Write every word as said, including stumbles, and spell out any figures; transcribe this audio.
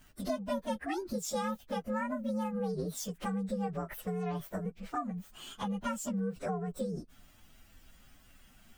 To get better acquainted, she asked that one of the young ladies should come into the box for the rest of the performance, and Natasha moved over to Eve.